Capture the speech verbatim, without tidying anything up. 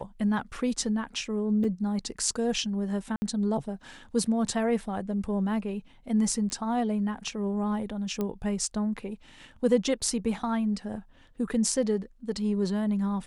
in that preternatural midnight excursion with her phantom lover, was more terrified than poor Maggie in this entirely natural ride on a short-paced donkey, with a gypsy behind her, who considered that he was earning half